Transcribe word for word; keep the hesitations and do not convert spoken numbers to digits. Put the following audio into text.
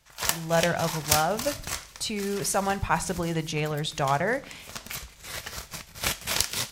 letter of love to someone, possibly the jailer's daughter.